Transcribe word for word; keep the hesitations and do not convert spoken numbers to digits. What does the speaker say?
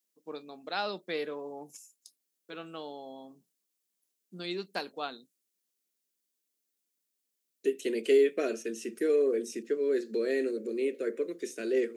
por nombrado, pero, pero no, no he ido tal cual. Tiene que ir, parce, el sitio, el sitio es bueno, es bonito, hay por lo que está lejos.